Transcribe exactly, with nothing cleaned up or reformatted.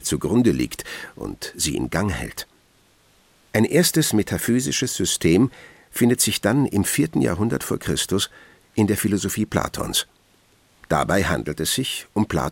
zugrunde liegt und sie in Gang hält. Ein erstes metaphysisches System findet sich dann im vierten Jahrhundert vor Christus in der Philosophie Platons. Dabei handelt es sich um Platons